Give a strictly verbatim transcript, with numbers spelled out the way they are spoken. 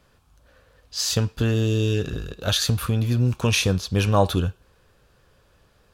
sempre, acho que sempre fui um indivíduo muito consciente, mesmo na altura.